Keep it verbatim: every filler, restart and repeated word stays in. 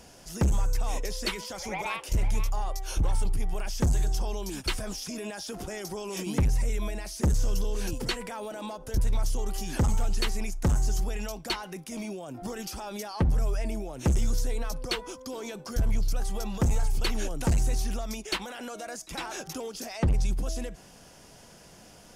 Leading my cup, and shit get stressful, but I can't give up. Lost some people, that shit take a toll on me. Fam cheating, that shit play a role on me. Niggas hating, man, that shit is so low to me. Pray to God when I'm up there, take my soda key. I'm done chasing these thoughts, just waiting on God to give me one. Brody try me out, I'll put out anyone. And you say not broke, go on your gram, you flex with money, that's plenty one. Thought he said she love me, man, I know that it's cap. Don't want your energy, pushing it.